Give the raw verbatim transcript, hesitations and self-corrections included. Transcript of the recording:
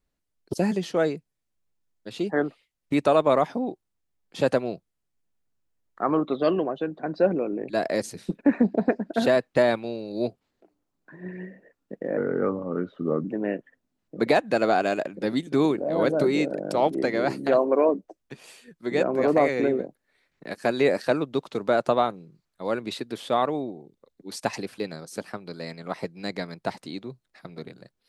سهل شويه. ماشي. حلو. في طلبه راحوا شتموه. عملوا تظلم عشان الامتحان سهل ولا ايه؟ لا اسف، شتموه. يا نهار اسود دماغ. بجد انا بقى لا لا نبيل دول، لا هو لا انتوا ايه؟ ده انتوا عبط يا دي, جماعه دي امراض، دي بجد امراض حاجه غريبه. عقليه. خلي خلوا الدكتور بقى طبعا اولا بيشد في شعره واستحلف لنا، بس الحمد لله يعني الواحد نجا من تحت ايده الحمد لله.